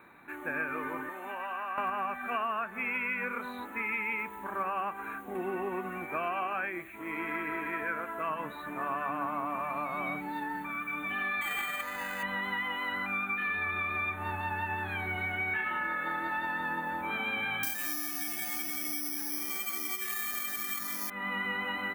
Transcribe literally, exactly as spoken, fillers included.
Euroaca hirstipra undai hirtaustas.